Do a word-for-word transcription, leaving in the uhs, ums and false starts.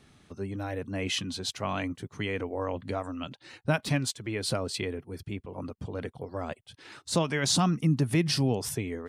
the United Nations is trying to create a world government. That tends to be associated with people on the political right. So there are some individual theories